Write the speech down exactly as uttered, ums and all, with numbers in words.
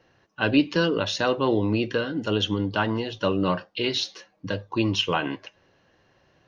Habita la selva humida de les muntanyes del nord-est de Queensland.